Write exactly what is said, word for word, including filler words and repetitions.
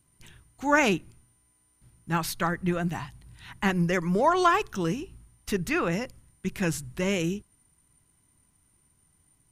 Great. Now start doing that. And they're more likely to do it because they